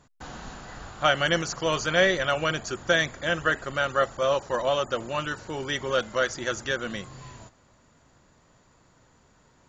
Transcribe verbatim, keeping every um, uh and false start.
Hi, my name is Closene, and I wanted to thank and recommend Rafael for all of the wonderful legal advice he has given me.